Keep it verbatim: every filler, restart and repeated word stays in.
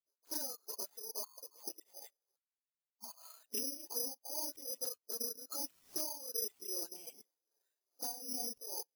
英語講義ちょっと難しそうですよね。大変そう。